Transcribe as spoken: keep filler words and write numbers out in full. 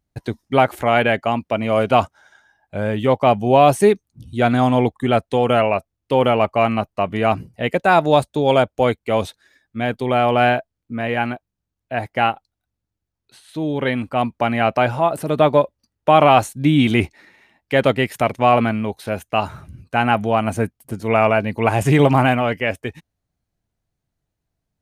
tehty Black Friday-kampanjoita joka vuosi, ja ne on ollut kyllä todella, todella kannattavia, eikä tämä vuosi tule ole poikkeus. Me tulee olemaan meidän ehkä suurin kampanja, tai ha, sanotaanko paras diili Keto Kickstart-valmennuksesta tänä vuonna. Se tulee olemaan niin kuin lähes ilmainen oikeasti.